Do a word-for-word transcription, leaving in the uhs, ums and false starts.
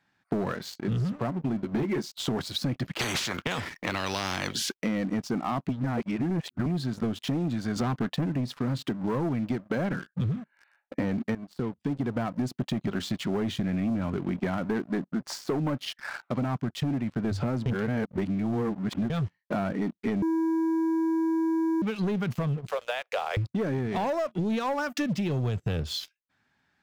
for us. It's mm-hmm. probably the biggest source of sanctification yeah. in our lives. And it's an op- it uses those changes as opportunities for us to grow and get better. Mm-hmm. And and so thinking about this particular situation, an email that we got, there, there, it's so much of an opportunity for this husband to ignore, yeah. uh, in, in leave it from from that guy. Yeah, yeah, yeah. All of, we all have to deal with this.